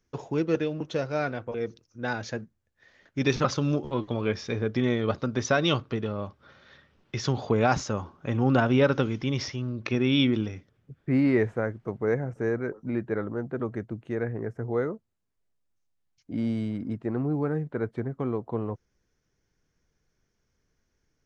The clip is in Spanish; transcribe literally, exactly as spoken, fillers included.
lo jugué, pero tengo muchas ganas, porque nada, ya, viste, ya pasó mu- como que se, tiene bastantes años, pero es un juegazo. El mundo abierto que tiene es increíble. Sí, exacto. Puedes hacer literalmente lo que tú quieras en ese juego y, y tiene muy buenas interacciones con, lo, con los